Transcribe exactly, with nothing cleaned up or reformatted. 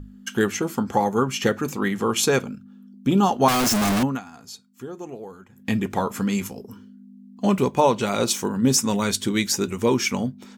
Scripture from Proverbs chapter three, verse seven. Be not wise in thine own eyes, fear the Lord, and depart from evil. I want to apologize for missing the last two weeks of the devotional.